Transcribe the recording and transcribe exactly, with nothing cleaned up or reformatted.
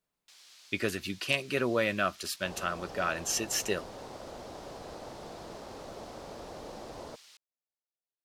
Because if you can't get away enough to spend time with God and sit still,